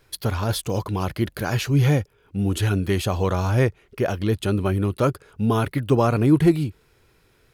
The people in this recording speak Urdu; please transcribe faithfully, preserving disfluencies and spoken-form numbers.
جس طرح اسٹاک مارکیٹ کریش ہوئی ہے، مجھے اندیشہ ہو رہا ہے کہ اگلے چند مہینوں تک مارکیٹ دوبارہ نہیں اٹھے گی۔